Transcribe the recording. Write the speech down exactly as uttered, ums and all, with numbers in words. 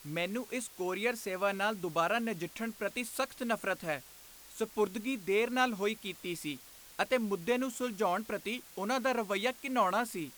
ਮੈਨੂੰ ਇਸ ਕੋਰੀਅਰ ਸੇਵਾ ਨਾਲ ਦੁਬਾਰਾ ਨਜਿੱਠਣ ਪ੍ਰਤੀ ਸਖ਼ਤ ਨਫ਼ਰਤ ਹੈ। ਸਪੁਰਦਗੀ ਦੇਰ ਨਾਲ ਹੋਈ ਕੀਤੀ ਸੀ, ਅਤੇ ਮੁੱਦੇ ਨੂੰ ਸੁਲਝਾਉਣ ਪ੍ਰਤੀ ਉਨ੍ਹਾਂ ਦਾ ਰਵੱਈਆ ਘਿਣਾਉਣਾ ਸੀ।